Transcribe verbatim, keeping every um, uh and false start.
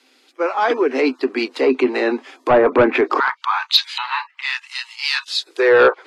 But I would hate to be taken in by a bunch of crackpots and enhance their